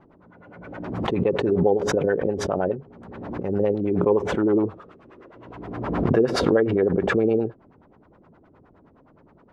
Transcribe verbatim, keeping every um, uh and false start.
to get to the bolts that are inside. And then you go through this right here between